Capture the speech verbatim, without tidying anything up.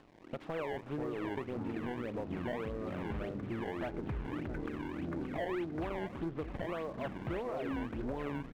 That's why I was really thinking about flower and do a package. I went with the color of fluoride. I went